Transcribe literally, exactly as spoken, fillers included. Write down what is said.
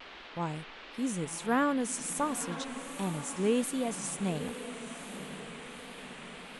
Why, he's as round as a sausage and as lazy as a snail.